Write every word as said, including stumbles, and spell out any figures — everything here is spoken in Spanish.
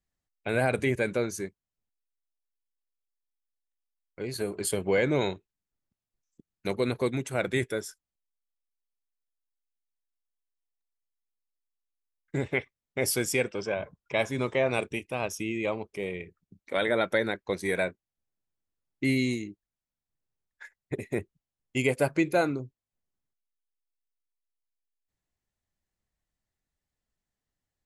Andas artista entonces. Oye, Eso, eso es bueno. No conozco muchos artistas. Eso es cierto, o sea, casi no quedan artistas así, digamos, que, que valga la pena considerar. ¿Y, ¿y qué estás pintando?